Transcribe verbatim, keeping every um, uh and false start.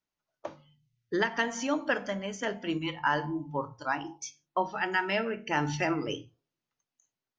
La canción pertenece al primer álbum Portrait of an American Family.